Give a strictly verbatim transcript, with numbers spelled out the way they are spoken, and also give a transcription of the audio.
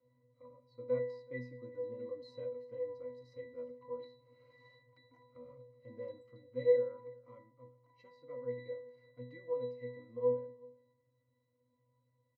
Uh, so that's basically the minimum set of things. I have to save that, of course. Uh, and then from there, I'm, I'm just about ready to go. I do want to take a moment